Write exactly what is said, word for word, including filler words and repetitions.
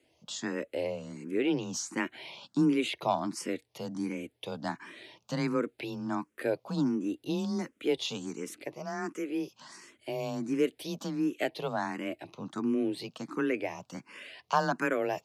eh, violinista, English Concert diretto da Trevor Pinnock. Quindi il piacere, scatenatevi, eh, divertitevi a trovare appunto musiche collegate alla parola